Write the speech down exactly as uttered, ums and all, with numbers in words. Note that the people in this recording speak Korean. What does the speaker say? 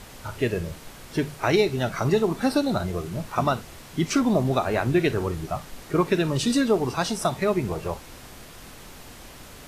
받게 되는, 즉 아예 그냥 강제적으로 폐쇄는 아니거든요. 다만 입출금 업무가 아예 안 되게 돼버립니다. 그렇게 되면 실질적으로 사실상 폐업인 거죠.